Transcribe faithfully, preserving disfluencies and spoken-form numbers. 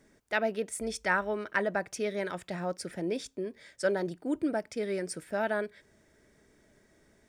Dabei geht es nicht darum, alle Bakterien auf der Haut zu vernichten, sondern die guten Bakterien zu fördern